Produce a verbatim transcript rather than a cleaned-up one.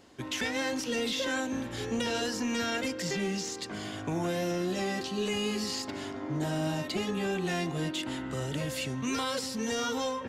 Translation does not exist. Well, at least not in your language. But if you must know,